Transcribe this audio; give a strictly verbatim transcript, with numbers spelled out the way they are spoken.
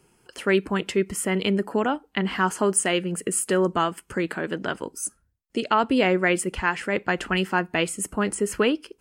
three point two percent in the quarter, and household savings is still above pre-COVID levels. The R B A raised the cash rate by twenty-five basis points this week,